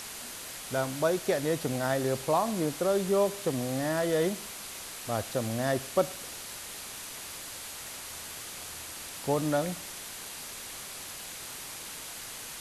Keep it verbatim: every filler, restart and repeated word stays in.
đằng bấy kiện như chùm ngay lừa plong như trôi vô chùm ngay ấy và chùm ngay bứt côn nắng